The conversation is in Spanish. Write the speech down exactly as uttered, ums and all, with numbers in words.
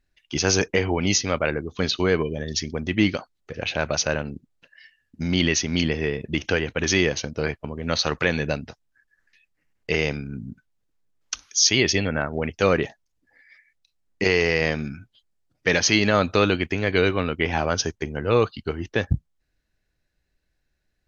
Quizás es es buenísima para lo que fue en su época, en el cincuenta y pico, pero ya pasaron miles y miles de, de historias parecidas, entonces como que no sorprende tanto. Em, Sigue siendo una buena historia. Em, pero sí, no, todo lo que tenga que ver con lo que es avances tecnológicos, ¿viste?